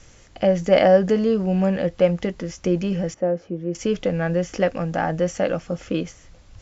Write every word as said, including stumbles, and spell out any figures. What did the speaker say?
as the elderly woman attempted to steady herself she received another slap on the other side of her face